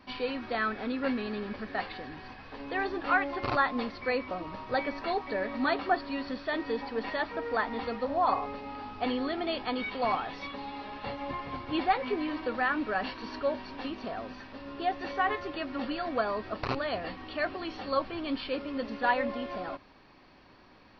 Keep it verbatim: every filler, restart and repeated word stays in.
shave down any remaining imperfections. There is an art to flattening spray foam. Like a sculptor, Mike must use his senses to assess the flatness of the wall and eliminate any flaws. He then can use the round brush to sculpt details. He has decided to give the wheel wells a flair, carefully sloping and shaping the desired detail.